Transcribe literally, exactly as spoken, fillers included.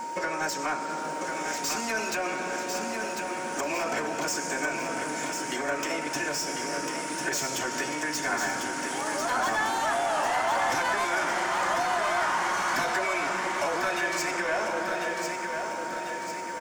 하지만 십 년 전, 십 년 전 너무나 배고팠을 때는 이거랑 게임이 틀렸어요. 그래서 전 절대 힘들지가 않아요. 가끔은 가끔은 억울한 일도 생겨야 억울한 일도 생겨야